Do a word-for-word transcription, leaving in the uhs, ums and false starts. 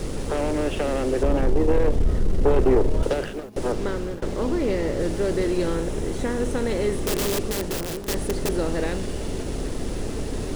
تمام شنوندگان عزیز رادیو ممنونم. آقای رادریان، شهرستان ازدواج هستش که ظاهراً